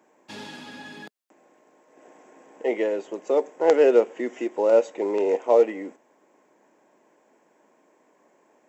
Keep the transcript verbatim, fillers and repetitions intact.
Hey guys, what's up? I've had a few people asking me how do you